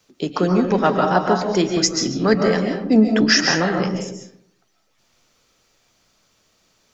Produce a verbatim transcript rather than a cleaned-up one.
est connu pour avoir apporté au style moderne une touche finlandaise.